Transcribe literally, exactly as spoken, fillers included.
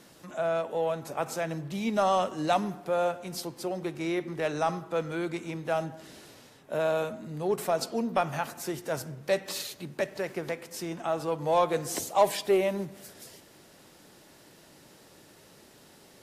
und hat seinem Diener Lampe Instruktion gegeben, der Lampe möge ihm dann äh, notfalls unbarmherzig das Bett, die Bettdecke wegziehen, also morgens aufstehen.